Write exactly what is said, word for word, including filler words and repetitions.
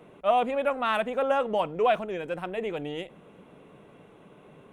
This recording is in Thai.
เออพี่ไม่ต้องมาแล้วพี่ก็เลิกบ่นด้วยคนอื่นอาจจะทำได้ดีกว่านี้